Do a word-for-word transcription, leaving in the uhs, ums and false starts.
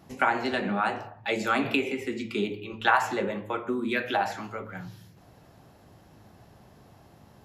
Pranjal Anuwad. I joined K C S Educate in class eleven for two-year classroom program.